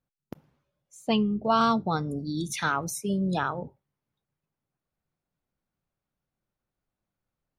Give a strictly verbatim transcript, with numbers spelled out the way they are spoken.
勝瓜雲耳炒鮮魷